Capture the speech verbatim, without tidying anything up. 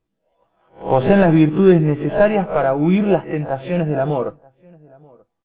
Poseen las virtudes necesarias para huir las tentaciones del amor.